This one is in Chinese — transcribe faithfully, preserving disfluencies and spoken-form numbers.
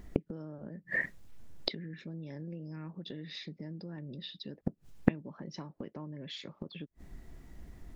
一个就是说年龄啊，或者是时间段，你是觉得，哎，我很想回到那个时候，就是